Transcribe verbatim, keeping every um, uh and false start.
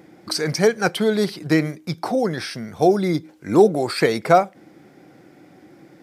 Es enthält natürlich den ikonischen Holy Logo Shaker,